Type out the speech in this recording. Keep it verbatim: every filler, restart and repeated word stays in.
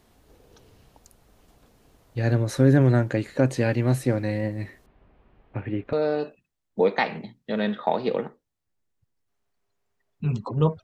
いや、でもそれでもなんか行く価値ありますよね。アフリカ。Có bối cảnh nhỉ, cho nên khó hiểu lắm. Ừ, cũng đúng.